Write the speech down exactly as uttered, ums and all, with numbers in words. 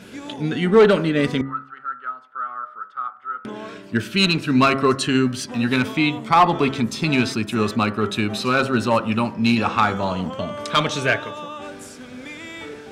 You really don't need anything more than three hundred gallons per hour for a top drip. You're feeding through microtubes, and you're going to feed probably continuously through those microtubes, so as a result, you don't need a high volume pump. How much does that go for?